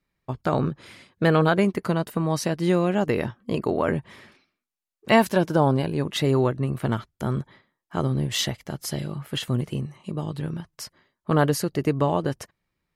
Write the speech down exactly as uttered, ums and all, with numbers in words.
prata om, men hon hade inte kunnat förmå sig att göra det igår. Efter att Daniel gjort sig i ordning för natten hade hon ursäktat sig och försvunnit in i badrummet. Hon hade suttit i badet